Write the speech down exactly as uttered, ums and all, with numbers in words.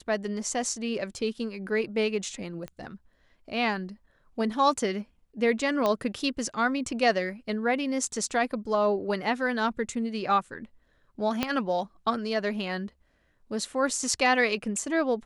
by the necessity of taking a great baggage train with them, and, when halted, their general could keep his army together in readiness to strike a blow whenever an opportunity offered, while Hannibal, on the other hand, was forced to scatter a considerable